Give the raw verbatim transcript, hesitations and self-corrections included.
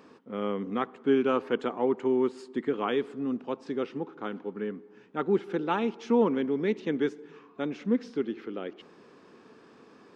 Äh, Nacktbilder, fette Autos, dicke Reifen und protziger Schmuck, kein Problem. Ja gut, vielleicht schon, wenn du Mädchen bist, dann schmückst du dich vielleicht.